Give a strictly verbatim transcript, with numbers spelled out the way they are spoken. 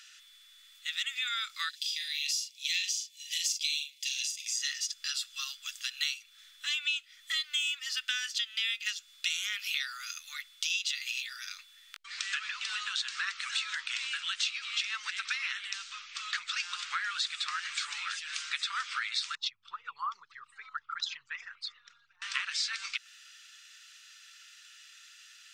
If any of you are curious, yes, this game does exist as well with the name. I mean, that name is about as generic as Band Hero or D J Hero. The new Windows and Mac computer game that lets you jam with the band. Complete with wireless guitar controller, Guitar Praise lets you play along with your favorite Christian bands. Add a second